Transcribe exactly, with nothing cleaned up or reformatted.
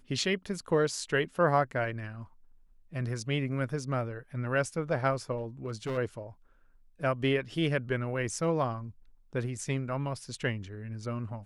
He shaped his course straight for Hawkeye now, and his meeting with his mother and the rest of the household was joyful, albeit he had been away so long that he seemed almost a stranger in his own home.